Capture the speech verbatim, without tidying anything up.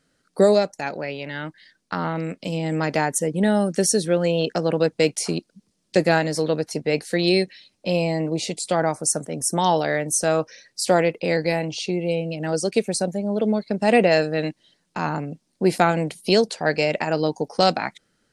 grow up that way, you know? Um, and my dad said, you know, this is really a little bit big to, the gun is a little bit too big for you, and we should start off with something smaller. And so started air gun shooting, and I was looking for something a little more competitive. And um, we found Field Target at a local club, actually.